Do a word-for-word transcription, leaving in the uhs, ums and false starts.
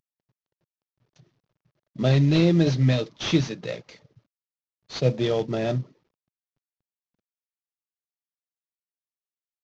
"My name is Melchizedek," said the old man.